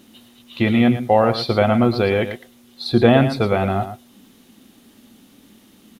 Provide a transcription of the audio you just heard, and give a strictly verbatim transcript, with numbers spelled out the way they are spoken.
Guinean forest savanna mosaic, Sudan savanna.